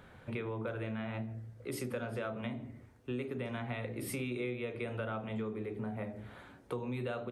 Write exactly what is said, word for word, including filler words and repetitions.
कि वो कर देना है। इसी तरह से आपने लिख देना है, इसी एरिया के अंदर आपने जो भी लिखना है। तो उम्मीद है आपको